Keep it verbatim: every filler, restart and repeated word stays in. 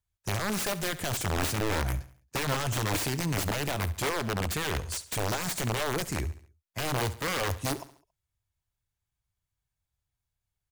They always have their customers in mind. Their modular seating is made out of durable materials to last and grow with you. And with Burrow, you